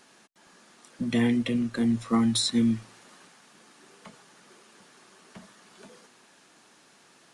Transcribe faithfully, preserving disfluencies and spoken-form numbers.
Danton confronts him.